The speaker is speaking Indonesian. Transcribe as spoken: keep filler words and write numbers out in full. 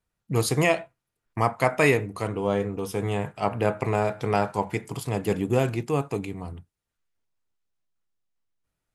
Dosennya, maaf kata ya, bukan doain dosennya. Ada pernah kena COVID terus ngajar juga gitu atau gimana?